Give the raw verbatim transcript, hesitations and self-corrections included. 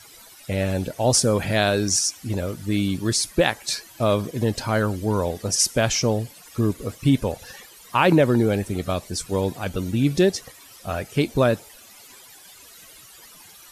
and also has, you know, the respect of an entire world, a special group of people. I never knew anything about this world. I believed it. Uh, Kate Blanchett